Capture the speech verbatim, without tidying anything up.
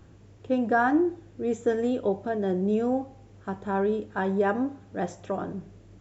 Keagan recently opened a new Ayam restaurant